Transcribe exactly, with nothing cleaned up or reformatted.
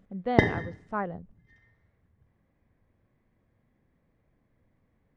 and then I was silent.